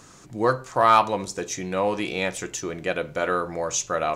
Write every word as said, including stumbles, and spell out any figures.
Work problems that you know the answer to and get a better, more spread out